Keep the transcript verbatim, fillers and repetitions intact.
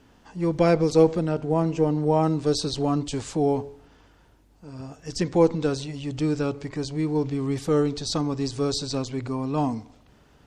your Bibles open at First John one, verses one to four. Uh, it's important as you, you do that because we will be referring to some of these verses as we go along.